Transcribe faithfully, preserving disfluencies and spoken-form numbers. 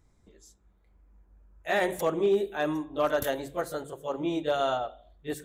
Yes. And for me, I'm not a Chinese person, so for me the